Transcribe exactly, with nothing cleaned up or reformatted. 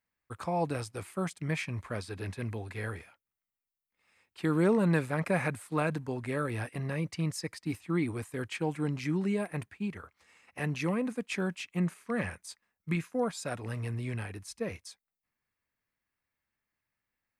recalled as the first mission president in Bulgaria. Kirill and Nevenka had fled Bulgaria in nineteen sixty-three with their children Julia and Peter and joined the church in France before settling in the United States.